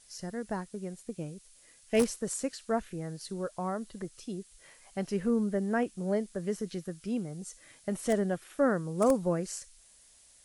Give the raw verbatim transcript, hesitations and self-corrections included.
set her back against the gate, faced the six ruffians who were armed to the teeth, and to whom the night lent the visages of demons, and said in a firm, low voice,